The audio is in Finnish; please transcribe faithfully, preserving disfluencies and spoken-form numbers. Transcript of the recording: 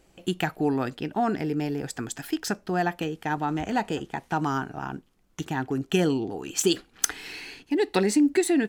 ikä kulloinkin on, eli meillä ei olisi tämmöistä fiksattua eläkeikää, vaan meidän eläkeikä tavallaan ikään kuin kelluisi. Ja nyt olisin kysynyt